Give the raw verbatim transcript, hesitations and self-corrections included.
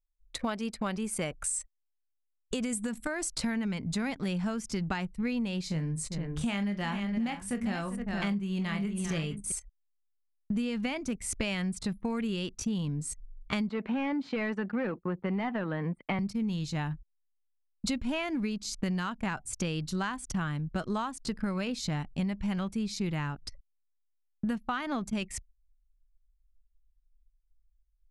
twenty twenty-six. It is the first tournament jointly hosted by three nations, Canada, Canada Mexico, Mexico, and the United, and the United States. States. The event expands to forty-eight teams, and Japan shares a group with the Netherlands and Tunisia. Japan reached the knockout stage last time but lost to Croatia in a penalty shootout. The final takes